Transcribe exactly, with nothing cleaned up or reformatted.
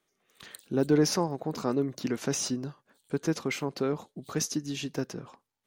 L'adolescent rencontre un homme qui le fascine, peut-être chanteur ou prestidigitateur.